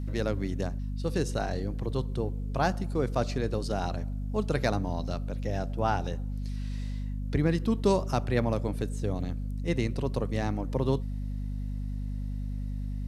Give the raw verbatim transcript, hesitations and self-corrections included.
Via la guida. Sofia è un prodotto pratico e facile da usare, oltre che alla moda, perché è attuale. Prima di tutto apriamo la confezione e dentro troviamo il prodotto